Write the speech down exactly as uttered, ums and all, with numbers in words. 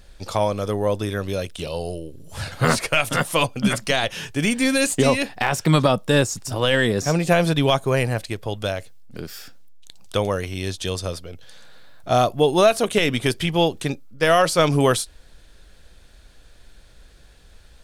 and call another world leader and be like, yo, I just got off the phone with this guy. Did he do this to yo, you? Ask him about this. It's hilarious. How many times did he walk away and have to get pulled back? Oof. Don't worry. He is Jill's husband. Uh, well, well, that's okay because people can, there are some who are